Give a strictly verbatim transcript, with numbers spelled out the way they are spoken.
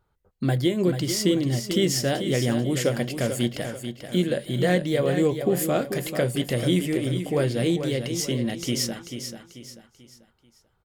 Majengo tisini na tisa yaliangushwa katika vita, ila idadi ya waliokufa katika vita hivyo ilikuwa zaidi ya tisini na tisa.